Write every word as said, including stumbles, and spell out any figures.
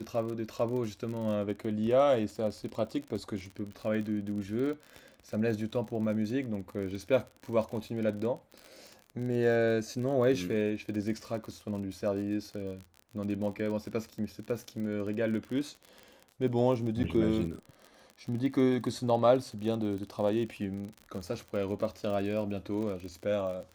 des travaux, des travaux justement avec l'I A et c'est assez pratique parce que je peux travailler de- d'où je veux. Ça me laisse du temps pour ma musique, donc euh, j'espère pouvoir continuer là-dedans. Mais euh, sinon, ouais, je Mm. fais, je fais des extras, que ce soit dans du service, euh, dans des banquets. Bon, c'est pas ce qui, me- c'est pas ce qui me régale le plus. Mais bon, je me dis que J'imagine. je me dis que, que c'est normal, c'est bien de, de travailler et puis mm, comme ça, je pourrais repartir ailleurs bientôt, euh, j'espère. euh,